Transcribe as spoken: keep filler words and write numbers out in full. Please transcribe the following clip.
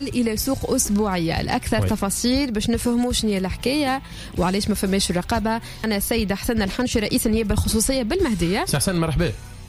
الى سوق اسبوعيه الاكثر تفاصيل باش نفهموا شنو هي الحكايه وعلاش ما فماش الرقابه. انا سيده حسن الحنشي رئيس النيابه الخصوصيه بالمهديه. سي حسن مرحبا.